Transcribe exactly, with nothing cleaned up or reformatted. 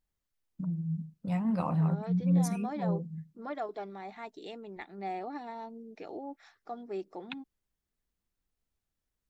Ừ. Nhắn gọi hỏi Trời ơi, thăm tính cho ra sếp mới đầu luôn. mới đầu tuần mà hai chị em mình nặng nề quá ha, kiểu công việc cũng